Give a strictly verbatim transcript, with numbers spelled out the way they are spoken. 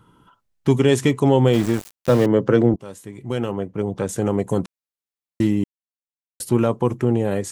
¿Tú crees que como me dices, también me preguntaste, bueno, me preguntaste, no me contaste tú la oportunidad